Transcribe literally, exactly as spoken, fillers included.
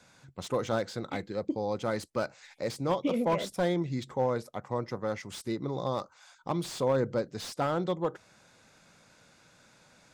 my Scottish accent, I do apologise, but it's not the first time he's caused a controversial statement like that. I'm sorry, but the standard we're